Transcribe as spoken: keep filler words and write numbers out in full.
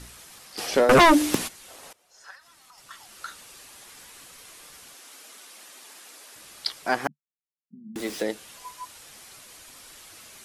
Sorry. Uh-huh. What did you say?